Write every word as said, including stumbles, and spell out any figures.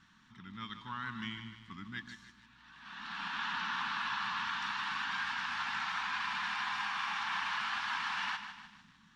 Get another crime meme for the next.